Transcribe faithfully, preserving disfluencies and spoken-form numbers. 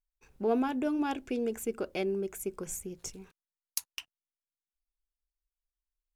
Boma maduong' mar piny Mexico en Mexico City.